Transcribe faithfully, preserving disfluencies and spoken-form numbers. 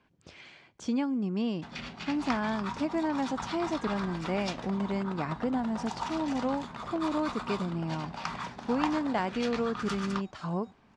진영님이 항상 퇴근하면서 차에서 들었는데 오늘은 야근하면서 처음으로 콩으로 듣게 되네요. 보이는 라디오로 들으니 더욱